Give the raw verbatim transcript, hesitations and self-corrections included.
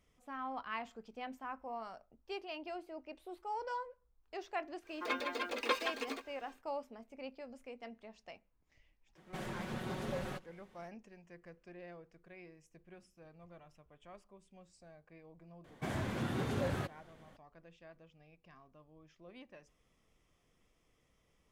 Sau, aišku, kitiems sako, tik lenkiausi jau kaip suskaudo, iškart viską įtempti, taip, nes tai yra skausmas, tik reikėjo viską įtempti prieš tai. Iš tikrųjų, galiu paantrinti, kad turėjau tikrai stiprius nugaros apačios skausmus, kai auginau dukrą. Atsirado nuo to, kad aš ją dažnai keldavau iš lovytės.